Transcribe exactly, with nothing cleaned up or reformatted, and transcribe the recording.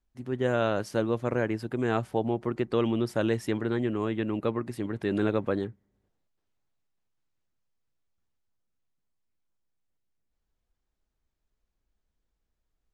Tipo ya salgo a farrear y eso que me da FOMO porque todo el mundo sale siempre en Año Nuevo y yo nunca porque siempre estoy en la campaña.